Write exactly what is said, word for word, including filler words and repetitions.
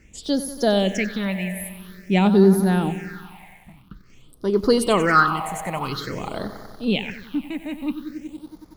Let's just uh, take care of these yahoos now. Like, please don't run. It's just going to waste your water. Yeah.